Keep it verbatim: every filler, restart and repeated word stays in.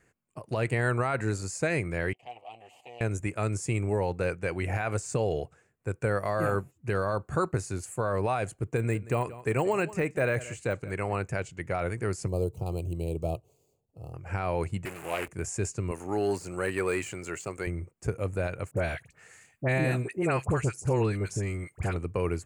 like Aaron Rodgers is saying there, he kind of understands the unseen world, that, that we have a soul, that there are yeah. there are purposes for our lives, but then they don't they don't want to take that extra step, and they don't want to attach it to God. I think there was some other comment he made about um, how he didn't like the system of rules and regulations or something to, of that effect. And, yeah. you know, of course, it's totally missing kind of the boat as